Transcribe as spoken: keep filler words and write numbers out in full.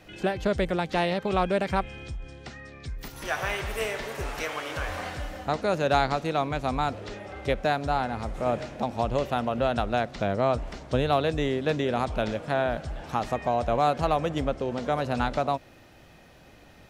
และช่วยเป็นกำลังใจให้พวกเราด้วยนะครับอยากให้พี่เต้พูดถึงเกมวันนี้หน่อยครับก็เสียดายครับที่เราไม่สามารถเก็บแต้มได้นะครับก็ต้องขอโทษแฟนบอลด้วยอันดับแรกแต่ก็วันนี้เราเล่นดีเล่นดีแล้วครับแต่แค่ขาดสกอร์แต่ว่าถ้าเราไม่ยิงประตูมันก็ไม่ชนะก็ต้อง